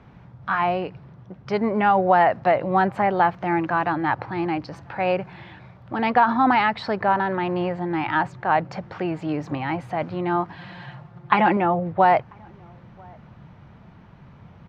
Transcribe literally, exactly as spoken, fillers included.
I didn't know what, but once I left there and got on that plane, I just prayed. When I got home, I actually got on my knees and I asked God to please use me. I said, you know, I don't know what